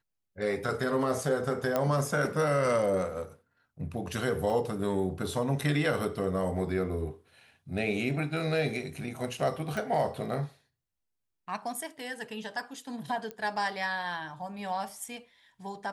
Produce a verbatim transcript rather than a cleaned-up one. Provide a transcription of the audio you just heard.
É, e tá tendo uma certa, até uma certa, um pouco de revolta. Do, o pessoal não queria retornar ao modelo nem híbrido, nem queria continuar tudo remoto, né? Ah, com certeza, quem já está acostumado a trabalhar home office, voltar